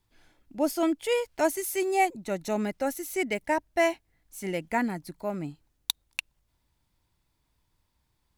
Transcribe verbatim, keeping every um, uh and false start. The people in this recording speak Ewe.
Bosomtwi tɔsisi nye dzɔdzɔme tɔsisi ɖeka pɛ si le Ghana dukɔ me.